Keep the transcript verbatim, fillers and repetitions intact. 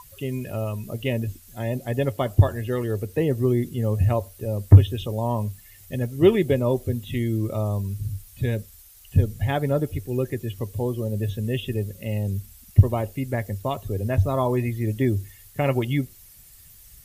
um, again, I identified partners earlier, but they have really, you know, helped uh, push this along, and have really been open to um, to to having other people look at this proposal and this initiative and provide feedback and thought to it. And that's not always easy to do. Kind of what you